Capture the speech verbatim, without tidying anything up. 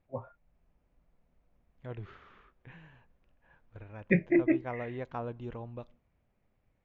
Wah, Aduh, berat itu. Tapi kalau iya kalau dirombak